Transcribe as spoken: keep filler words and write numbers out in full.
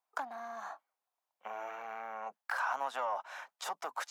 かな。うーん、彼女ちょっと口